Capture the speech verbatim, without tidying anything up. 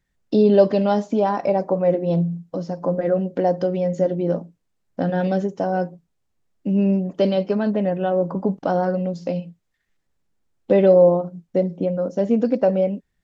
y lo que no hacía era comer bien, o sea, comer un plato bien servido. O sea, nada más estaba, mm, tenía que mantener la boca ocupada, no sé, pero te entiendo. O sea, siento que también